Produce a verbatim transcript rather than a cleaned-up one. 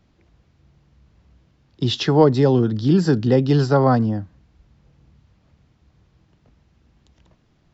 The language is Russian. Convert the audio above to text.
из чего делают гильзы для гильзования